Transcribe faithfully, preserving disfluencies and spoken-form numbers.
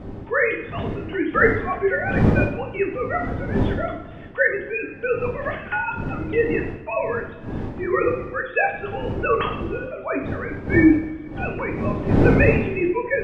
Great! Allison Drew's very popular and accessible info graphics on Instagram. Great with builds over half a million followers. You are looking for accessible, no nonsense, and weight to food and weight loss. It's amazing these bookends.